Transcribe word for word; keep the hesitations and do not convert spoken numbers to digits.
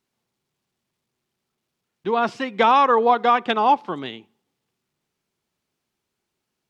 Do I seek God or what God can offer me?